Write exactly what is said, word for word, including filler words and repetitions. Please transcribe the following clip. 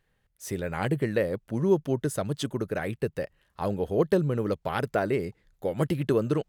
சில நாடுகள்ல புழுவ போட்டு சமைச்சு கொடுக்கற ஐட்டத்த அவங்க ஹோட்டல் மெனுவுல பார்த்தாலே கொமட்டிகிட்டு வந்துரும்.